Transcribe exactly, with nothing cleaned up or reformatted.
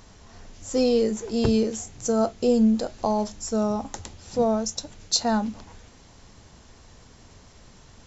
This is the end of the first chapter.